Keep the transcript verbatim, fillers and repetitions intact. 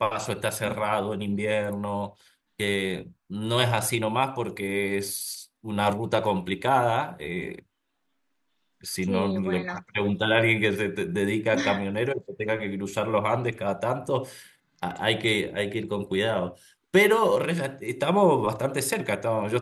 Paso está cerrado en invierno, que no es así nomás porque es una ruta complicada. Eh, si no Sí, le vas a bueno. preguntar a alguien que se te- dedica a camionero y que tenga que cruzar los Andes cada tanto, a- hay que, hay que ir con cuidado. Pero re- estamos bastante cerca, estamos, yo